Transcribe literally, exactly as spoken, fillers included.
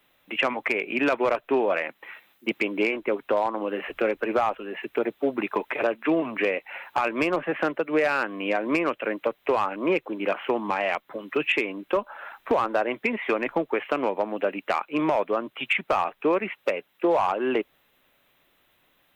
diciamo che il lavoratore dipendente, autonomo del settore privato, del settore pubblico, che raggiunge almeno sessantadue anni, almeno trentotto anni, e quindi la somma è appunto cento, può andare in pensione con questa nuova modalità in modo anticipato rispetto alle